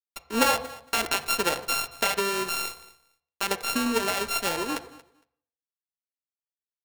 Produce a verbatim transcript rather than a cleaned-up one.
not an accident. That is an accumulation